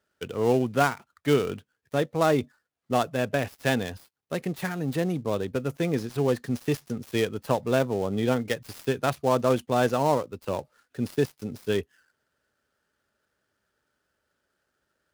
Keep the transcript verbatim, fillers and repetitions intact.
are all that good. If they play like their best tennis, they can challenge anybody. But the thing is, it's always consistency at the top level, and you don't get to sit. That's why those players are at the top. Consistency.